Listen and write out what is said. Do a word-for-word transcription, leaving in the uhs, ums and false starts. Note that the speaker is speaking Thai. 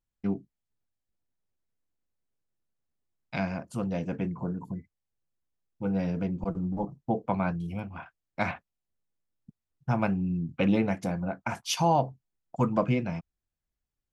ยุอ่าส่วนใหญ่จะเป็นคนคนส่วนใหญ่จะเป็นคนพวกพวกประมาณนี้มากกว่าอ่ะถ้ามันเป็นเรื่องหนักใจมาแล้วอ่ะชอบคนประเภทไหน